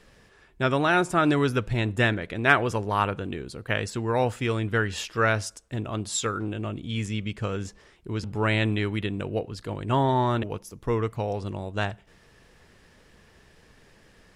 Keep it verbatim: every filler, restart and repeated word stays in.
Now, the last time there was the pandemic, and that was a lot of the news, okay? So we're all feeling very stressed and uncertain and uneasy because it was brand new. We didn't know what was going on, what's the protocols and all of that.